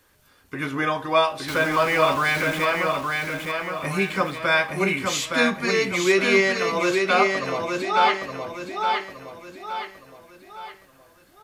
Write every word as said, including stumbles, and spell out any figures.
Because we don't go out and spend money on a brand new camera, on a brand new camera, and he comes back, what are you, stupid, you idiot, and all this stuff, and all this stuff, and all this stuff.